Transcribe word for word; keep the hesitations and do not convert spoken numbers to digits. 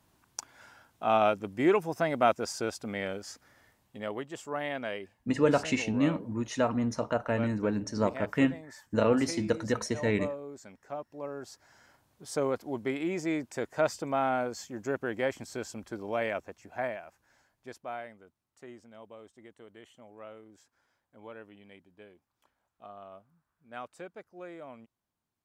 Uh, the beautiful thing about this system is, you know, we just ran a متولى قشيشني بوتش لاغمين نتلقى قانين ولا انتظار قاقين ضروري سيدق دق سيثايني. So it would be easy to customize your drip irrigation system to the layout that you have, just buying the T's and elbows to get to additional rows and whatever you need to do. Uh, now typically on